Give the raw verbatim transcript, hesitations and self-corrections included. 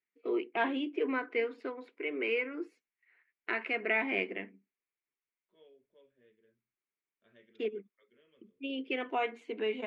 a Rita e o Matheus são os primeiros a quebrar a regra. Qual, qual regra? A regra que, do programa? Não? Sim, que não pode se beijar